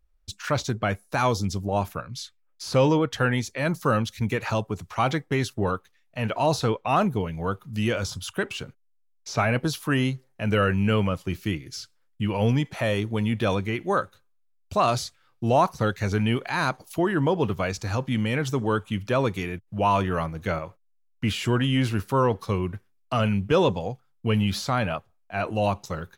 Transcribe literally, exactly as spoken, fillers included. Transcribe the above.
is trusted by thousands of law firms. Solo attorneys and firms can get help with the project-based work and also ongoing work via a subscription. Sign up is free, and there are no monthly fees. You only pay when you delegate work. Plus, LawClerk has a new app for your mobile device to help you manage the work you've delegated while you're on the go. Be sure to use referral code UNBILLABLE when you sign up at LawClerk